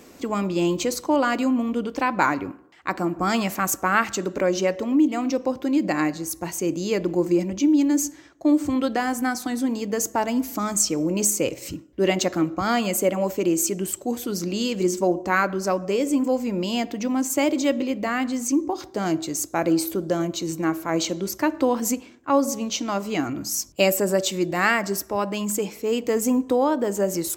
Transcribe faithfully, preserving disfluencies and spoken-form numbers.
entre o ambiente escolar e o mundo do trabalho. A campanha faz parte do projeto Um Milhão de Oportunidades, parceria do Governo de Minas com o Fundo das Nações Unidas para a Infância, o Unicef. Durante a campanha, serão oferecidos cursos livres voltados ao desenvolvimento de uma série de habilidades importantes para estudantes na faixa dos catorze aos vinte e nove anos. Essas atividades podem ser feitas em todas as escolas,